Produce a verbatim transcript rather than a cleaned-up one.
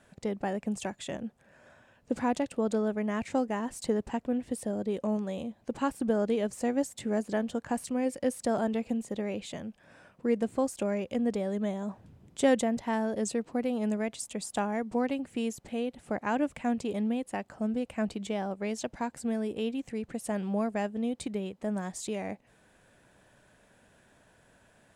affected by the construction. The project will deliver natural gas to the Peckman facility only. The possibility of service to residential customers is still under consideration. Read the full story in the Daily Mail. Joe Gentile is reporting in the Register-Star, boarding fees paid for out-of-county inmates at Columbia County Jail raised approximately eighty-three percent more revenue to date than last year.